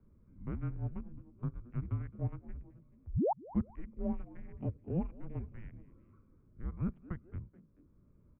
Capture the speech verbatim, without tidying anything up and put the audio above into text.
Man and woman, but equality of equality of beings. And that's big.